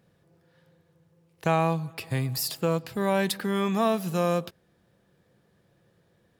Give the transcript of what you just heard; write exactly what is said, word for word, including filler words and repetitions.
Thou camest the bridegroom of the